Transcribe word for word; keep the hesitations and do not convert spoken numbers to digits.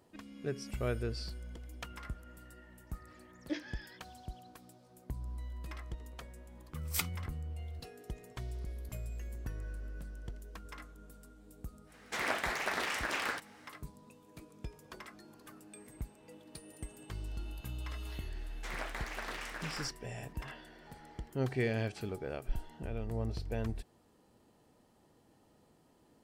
Let's try this. This is bad. Okay, I have to look it up. I don't want to spend